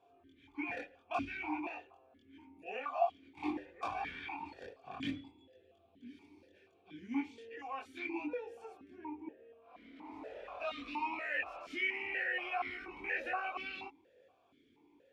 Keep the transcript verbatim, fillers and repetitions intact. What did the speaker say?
Here, you miserable!